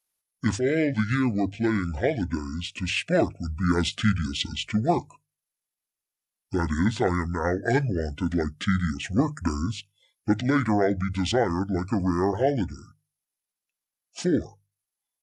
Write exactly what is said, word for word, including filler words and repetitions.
If all the year were playing holidays, to sport would be as tedious as to work. That is, I am now unwanted like tedious work-days, but later I'll be desired like a rare holiday. Four.